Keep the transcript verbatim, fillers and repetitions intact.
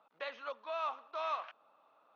Beijo no gordo!